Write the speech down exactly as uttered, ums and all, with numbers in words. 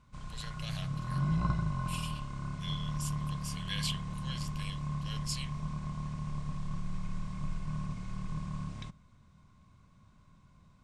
Vou jantar rápido. É, você, não, você investe em alguma coisa? Tem algum plano assim?